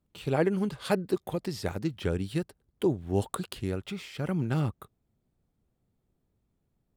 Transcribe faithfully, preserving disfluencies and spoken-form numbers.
کھلاڑین ہنٛد حد کھوتہٕ زیادٕ جارحیت تہٕ ووکھٕ کھیل چھ شرمناک۔